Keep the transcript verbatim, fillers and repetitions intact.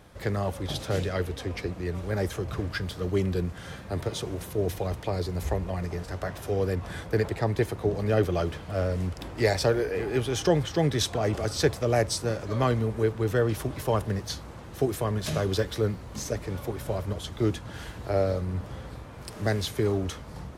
Carnarvon, we just turned it over too cheaply, and when they threw caution to the wind and, and put sort of four or five players in the front line against our back four, then then it became difficult on the overload. Um, yeah, so it, it was a strong strong display, but I said to the lads that at the moment we're, we're very forty-five minutes. forty-five minutes today was excellent, second forty-five not so good. Um, Mansfield